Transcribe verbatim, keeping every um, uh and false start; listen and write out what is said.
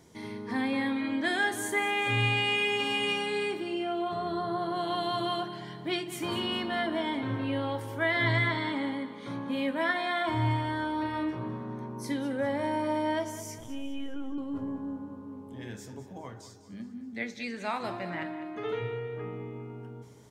I am the Savior, Redeemer, and your friend. Here I am to rescue. Yeah, simple chords. Mm-hmm. There's Jesus all up in that.